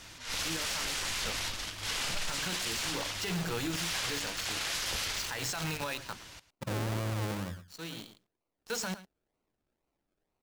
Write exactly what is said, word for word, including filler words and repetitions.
一要上一堂课，那堂课结束了，间隔又是三个小时，才上另外一堂，所以这三